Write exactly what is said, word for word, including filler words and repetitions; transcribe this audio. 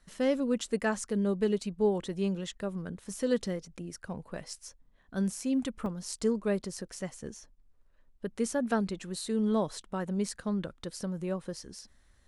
The favour which the Gascon nobility bore to the English government facilitated these conquests, and seemed to promise still greater successes. But this advantage was soon lost by the misconduct of some of the officers.